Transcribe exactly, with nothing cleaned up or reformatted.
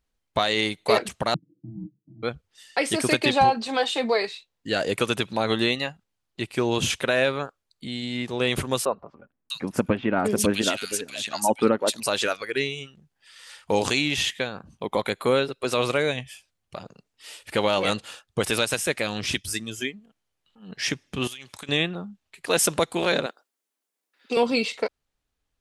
Pá, aí Eu, quatro pratos. Né? isso E eu aquilo sei tem que eu já tipo. desmanchei bués. Yeah, e aquilo tem tipo uma agulhinha e aquilo escreve e lê a informação, estás a ver? Aquilo sempre a girar, sempre a Sempre a girar, girar, sempre a girar. sempre a Vai chegar girar, uma sempre a altura girar. que vai Vais começar a girar devagarinho, ou risca, ou qualquer coisa, depois aos dragões. Pá, fica bem Yeah. lento. Depois tens o S S C, que é um chipzinhozinho, um chipzinho pequenino, que aquilo é sempre a correr. Não risca.